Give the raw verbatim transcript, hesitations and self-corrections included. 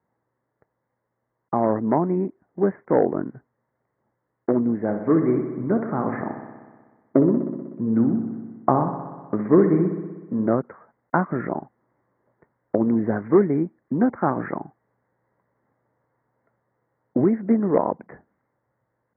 Our money was stolen. On nous a volé notre argent. On nous a volé notre argent. On nous a volé notre argent. We've been robbed.